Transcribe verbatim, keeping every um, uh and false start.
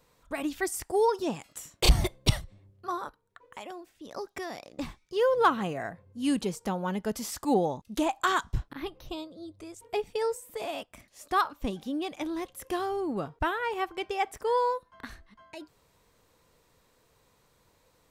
ready for school yet. Mom, I don't feel good. You liar. You just don't want to go to school. Get up. I can't eat this. I feel sick. Stop faking it and let's go. Bye. Have a good day at school.